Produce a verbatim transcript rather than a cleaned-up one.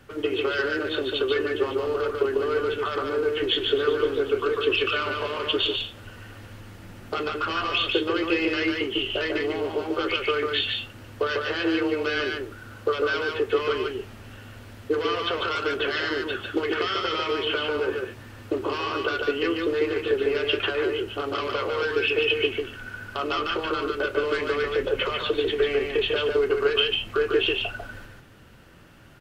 These variants and civilians on order for loyalist paramilitary civilians of the British Crown Forces. And across the nineteen eighty eighty-one hunger strikes, where ten young men were allowed to die. You also had interned. My father always found it important that the youth needed to be educated and know their Irish history and not turn a blind eye to atrocities being dished out by the British. British.